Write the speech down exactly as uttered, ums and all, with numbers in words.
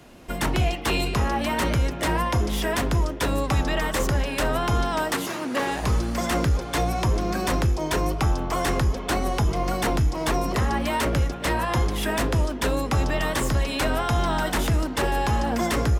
Веки, а я и дальше буду выбирать свое чудо. А я и дальше буду выбирать свое чудо.